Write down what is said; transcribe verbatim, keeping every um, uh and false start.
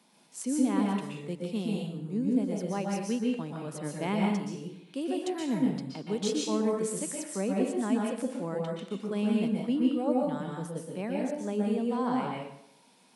Soon after, the king, who knew that his wife's weak point was her vanity, gave a tournament at which he ordered the six bravest knights of the court to proclaim that Queen Grognon was the fairest lady alive.